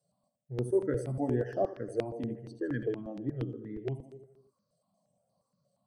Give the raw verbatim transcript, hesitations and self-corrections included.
Высокая соболья шапка с золотыми кистями была надвинута на его